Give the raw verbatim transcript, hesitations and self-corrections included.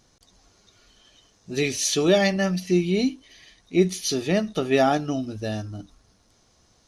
Deg teswiɛin am tiyi i d-tettbin ṭṭbiɛa n umdan.